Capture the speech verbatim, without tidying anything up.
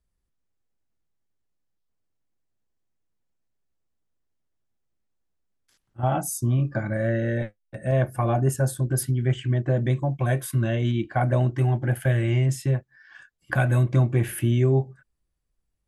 Ah, sim, cara. É, é falar desse assunto assim de investimento é bem complexo, né? E cada um tem uma preferência, cada um tem um perfil.